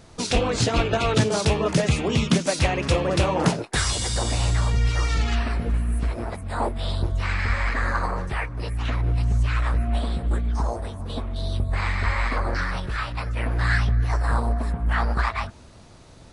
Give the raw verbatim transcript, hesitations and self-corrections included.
Pouring Sean down and I roll the best weed cause I got it going on. What's going on? What's going down? Darkness and the shadows, they would always make me foul. I hide under my pillow from what I